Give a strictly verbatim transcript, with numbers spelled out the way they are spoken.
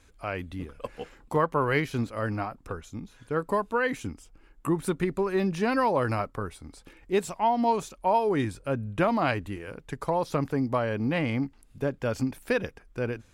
idea. Oh. Corporations are not persons. They're corporations. Groups of people in general are not persons. It's almost always a dumb idea to call something by a name that doesn't fit it, that it